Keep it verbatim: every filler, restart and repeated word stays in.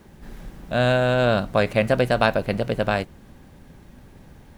เออปล่อยแขนสบายๆปล่อยแขนสบาย